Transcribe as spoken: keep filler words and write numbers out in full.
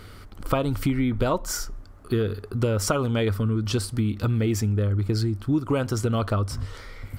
Fighting Fury belt, uh, the Starling Megaphone would just be amazing there, because it would grant us the knockout.